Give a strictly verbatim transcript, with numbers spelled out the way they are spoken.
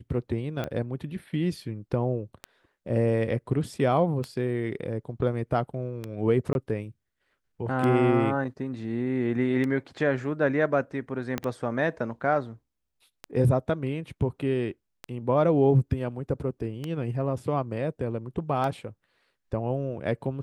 de proteína é muito difícil. Então, é, é crucial você é, complementar com whey protein. Porque Ah, entendi. Ele, ele meio que te ajuda ali a bater, por exemplo, a sua meta, no caso? Exatamente, porque embora o ovo tenha muita proteína, em relação à meta, ela é muito baixa. Então é como